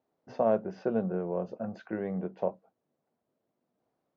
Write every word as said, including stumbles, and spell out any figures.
inside the cylinder was unscrewing the top.